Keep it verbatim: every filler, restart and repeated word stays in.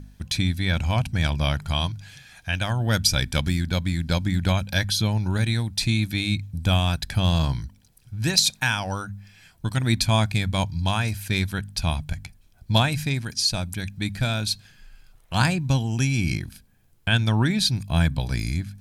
T V at hotmail dot com, and our website, w w w dot x zone radio t v dot com. This hour, we're going to be talking about my favorite topic, my favorite subject, because I believe, and the reason I believe